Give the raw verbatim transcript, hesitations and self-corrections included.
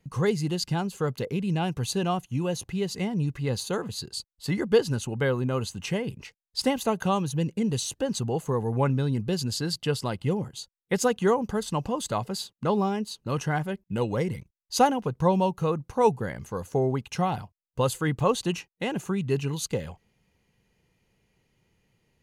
Crazy discounts for up to eighty-nine percent off U S P S and U P S services, so your business will barely notice the change. Stamps dot com has been indispensable for over one million businesses just like yours. It's like your own personal post office. No lines, no traffic, no waiting. Sign up with promo code PROGRAM for a four-week trial, plus free postage and a free digital scale.